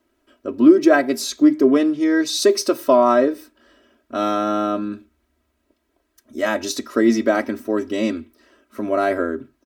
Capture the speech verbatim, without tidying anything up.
The Blue Jackets squeaked a win here, six to five. Um, yeah, just a crazy back and forth game from what I heard.